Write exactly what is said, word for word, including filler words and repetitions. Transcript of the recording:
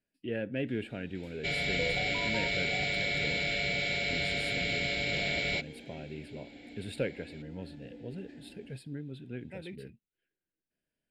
Yeah, maybe we're trying to do one of those things. You may have heard of it, trying to inspire these lot. It was a Stoke dressing room, wasn't it? Was it a Stoke dressing room? Was it Luton no, dressing Luton. room?